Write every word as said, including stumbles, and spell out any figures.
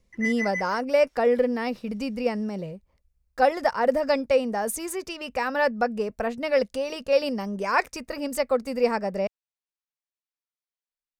ನೀವ್ ಅದಾಗ್ಲೇ ಕಳ್ರನ್ನ ಹಿಡ್ದಿದ್ರಿ ಅಂದ್ಮೇಲೆ ಕಳ್ದ್ ಅರ್ಧ ಗಂಟೆಯಿಂದ ಸಿ.ಸಿ.ಟಿ.ವಿ. ಕ್ಯಾಮೆರಾದ್ ಬಗ್ಗೆ ಪ್ರಶ್ನೆಗಳ್ ಕೇಳಿ ಕೇಳಿ ನಂಗ್ಯಾಕ್ ಚಿತ್ರಹಿಂಸೆ ಕೊಡ್ತಿದ್ರಿ ಹಾಗಾದ್ರೆ?